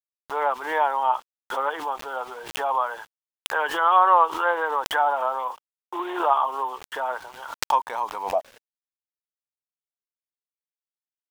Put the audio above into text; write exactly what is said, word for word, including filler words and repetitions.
ပြောတာမနေ့ကတော့တော်တော်အိမ်မှာပြောတာပြောကြားပါတယ်အဲ့တော့ကျွန်တော်ကတော့လဲလဲတော့ကြားတာကတော့ဦးကြီးလာအောင်လို့ကြားတယ်ခင်ဗျဟုတ်ကဲ့ဟုတ်ကဲ့ပါပါ